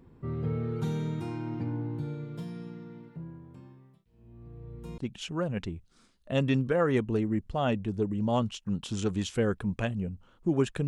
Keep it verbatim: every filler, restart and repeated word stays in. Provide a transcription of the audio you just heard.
Serenity, and invariably replied to the remonstrances of his fair companion, who was con